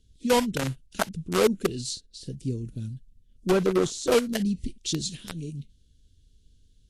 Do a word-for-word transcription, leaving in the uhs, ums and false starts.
"Yonder, at the broker's," said the old man, "where there are so many pictures hanging."